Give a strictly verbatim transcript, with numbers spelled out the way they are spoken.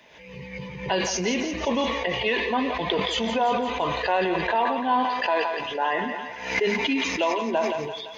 Als Nebenprodukt erhielt man unter Zugabe von Kaliumcarbonat, Kalk und Leim den tiefblauen Lackmus.